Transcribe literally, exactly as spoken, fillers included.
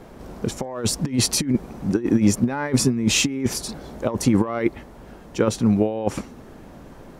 as far as these two, th these knives and these sheaths, L T Wright, Justin Wolf,